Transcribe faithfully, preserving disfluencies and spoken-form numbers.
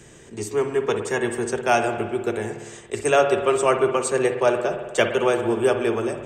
जिसमें हमने परीक्षा रिफ्रेशर का आज हम रिव्यू कर रहे हैं। इसके अलावा तिरपन शॉर्ट पेपर्स है लेखपाल का, चैप्टर वाइज वो भी अवेलेबल है।